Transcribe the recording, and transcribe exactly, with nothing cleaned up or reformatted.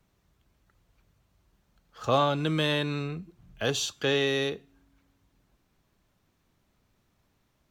خانم عشق